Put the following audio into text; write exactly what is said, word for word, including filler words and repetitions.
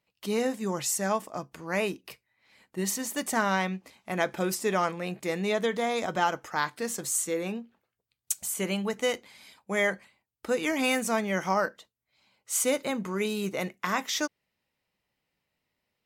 Give yourself a break. This is the time, and I posted on LinkedIn the other day about a practice of sitting, sitting with it, where put your hands on your heart. Sit and breathe and actually